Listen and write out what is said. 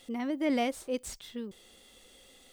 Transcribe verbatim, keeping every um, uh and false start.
Nevertheless, it's true.